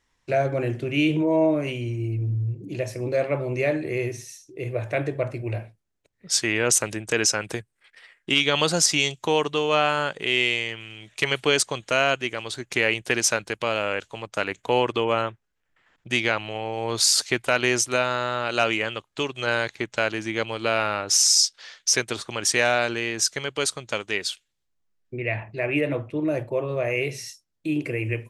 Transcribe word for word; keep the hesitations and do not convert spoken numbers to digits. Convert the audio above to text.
Mezclada con el turismo y, y la Segunda Guerra Mundial es, es bastante particular. Sí, bastante interesante. Y digamos así en Córdoba, em, ¿qué me puedes contar? Digamos que qué hay interesante para ver como tal en Córdoba. Digamos, ¿qué tal es la, la vida nocturna? ¿Qué tal es, digamos, las centros comerciales? ¿Qué me puedes contar de eso? Mira, la vida nocturna de Córdoba es increíble.